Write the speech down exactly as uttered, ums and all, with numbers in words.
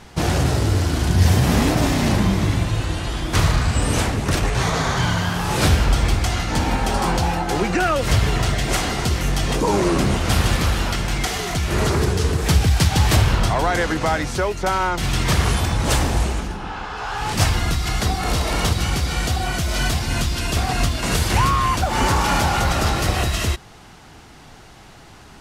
Here we go! Boom! All right, everybody, showtime.